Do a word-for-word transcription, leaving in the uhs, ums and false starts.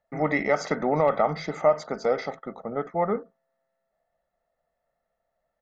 Wo die erste Donaudampfschifffahrtsgesellschaft gegründet wurde?